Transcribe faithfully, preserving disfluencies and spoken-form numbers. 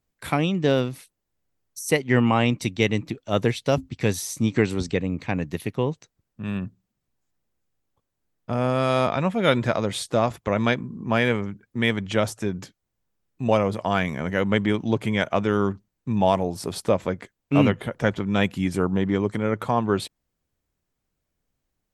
kind of set your mind to get into other stuff because sneakers was getting kind of difficult? Mm. Uh, I don't know if I got into other stuff, but I might might have may have adjusted what I was eyeing. Like I might be looking at other models of stuff, like mm. other types of Nikes, or maybe looking at a Converse.